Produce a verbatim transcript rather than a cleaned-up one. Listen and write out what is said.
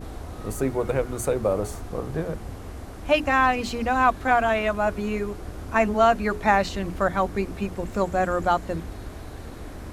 Let's see what they have to say about us. Let's do it. Hey guys, you know how proud I am of you. I love your passion for helping people feel better about them